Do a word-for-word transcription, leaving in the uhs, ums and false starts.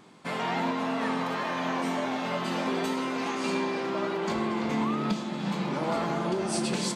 No, I was just